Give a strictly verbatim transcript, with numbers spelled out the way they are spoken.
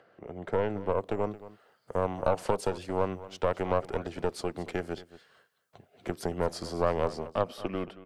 in Köln bei Octagon. Ähm, auch vorzeitig gewonnen, stark gemacht, endlich wieder zurück im Käfig. Gibt's nicht mehr zu sagen. Also absolut.